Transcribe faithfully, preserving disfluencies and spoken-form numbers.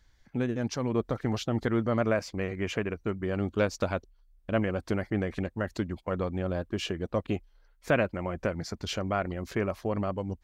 legyen csalódott, aki most nem került be, mert lesz még, és egyre több ilyenünk lesz, tehát remélhetőleg mindenkinek meg tudjuk majd adni a lehetőséget, aki szeretne majd természetesen bármilyenféle formában